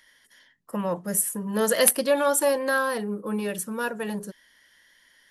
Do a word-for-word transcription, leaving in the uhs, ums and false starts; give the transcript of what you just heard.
Como pues no sé, es que yo no sé nada del universo Marvel, entonces